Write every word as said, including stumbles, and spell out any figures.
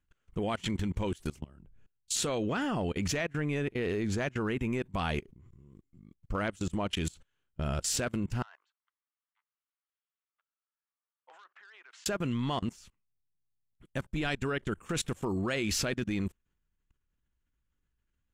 The Washington Post has learned. So, wow, exaggerating it, exaggerating it by perhaps as much as uh, seven times. Over a period of seven months, F B I Director Christopher Wray cited the